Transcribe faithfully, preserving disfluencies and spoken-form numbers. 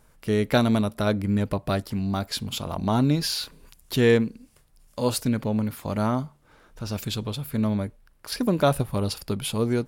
Και κάναμε ένα tag, ναι παπάκι Μάξιμος Σαλαμάνης. Και ως την επόμενη φορά θα σας αφήσω όπως αφήνω με σχεδόν κάθε φορά σε αυτό το επεισόδιο